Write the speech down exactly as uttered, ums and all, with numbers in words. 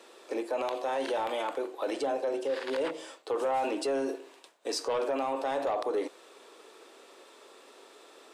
click करना होता है, या हमें यहाँ पे अधिक जानकारी के लिए थोड़ा नीचे स्क्रॉल करना होता है तो आपको देख